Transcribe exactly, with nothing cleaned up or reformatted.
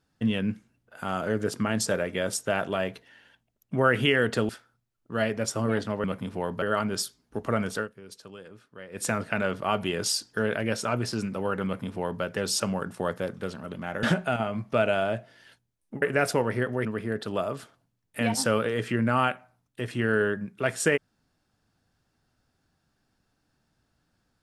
opinion, uh, or this mindset, I guess, that like we're here to live, right? That's the only reason what we're looking for. But we're on this, we're put on this earth is to live, right? It sounds kind of obvious, or I guess obvious isn't the word I'm looking for, but there's some word for it that doesn't really matter. Um, but uh, that's what we're here. We're, we're here to love. And Yeah. so if you're not, if you're like, say,